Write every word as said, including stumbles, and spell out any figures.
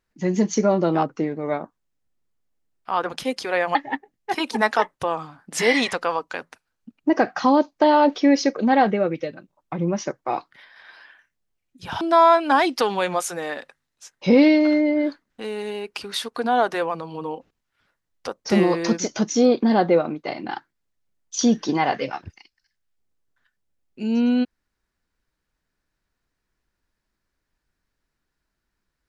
全然違うんだなっていうのが。あ、でもケーキ羨ま、ケーキなかった。ゼリーとかばっかやった。なんか変わった給食ならではみたいなのありましたか？いや、そんな、ないと思いますね。へえ、えー、給食ならではのもの。だっその土て、地、土地ならではみたいな、地域ならではみたいうーん、